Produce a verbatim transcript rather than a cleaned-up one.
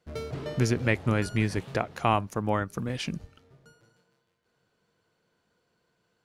Visit make noise music dot com for more information.